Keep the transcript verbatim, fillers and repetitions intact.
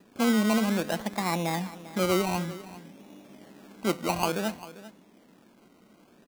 พรุ่งนี้ไม่ได้วันหยุดราชการนะรู้หรือยังหยุดยาวด้วย